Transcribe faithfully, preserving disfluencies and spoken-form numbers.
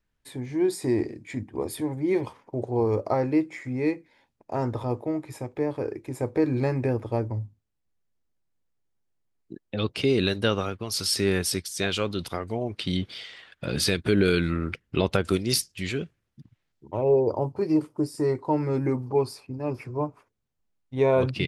Ce jeu, c'est tu dois survivre pour euh, aller tuer un dragon qui s'appelle qui s'appelle l'Ender Dragon. Ok, l'Ender Dragon, ça c'est c'est c'est un genre de dragon qui euh, c'est un peu le le- l'antagoniste du jeu. Euh, on peut dire que c'est comme le boss final, tu vois. Il y a Ok.